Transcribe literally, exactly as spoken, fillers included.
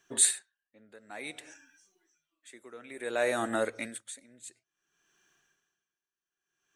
In the night, she could only rely on her in, in,